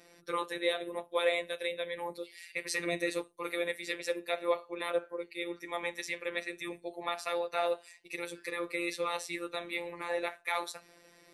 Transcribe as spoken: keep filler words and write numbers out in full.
trote de algunos cuarenta, treinta minutos, especialmente eso porque beneficia mi salud cardiovascular, porque últimamente siempre me he sentido un poco más agotado y creo, creo que eso ha sido también una de las causas